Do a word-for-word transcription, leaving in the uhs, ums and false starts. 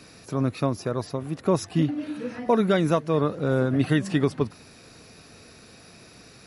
Strony ksiądz Jarosław Witkowski, organizator Michalickiego spotkania.